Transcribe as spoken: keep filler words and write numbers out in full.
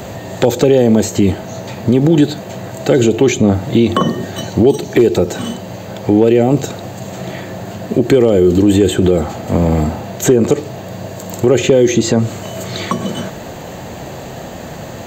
повторяемости не будет. Также точно и вот этот вариант. Упираю, друзья, сюда центр вращающийся.